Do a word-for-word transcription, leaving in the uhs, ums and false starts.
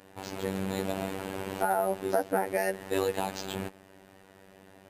Oxygen, way back. Oh, that's not good. Daily oxygen.